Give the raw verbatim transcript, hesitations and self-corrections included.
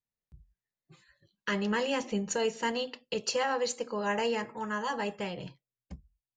Animalia zintzoa izanik, etxea babesteko garaian ona da baita ere.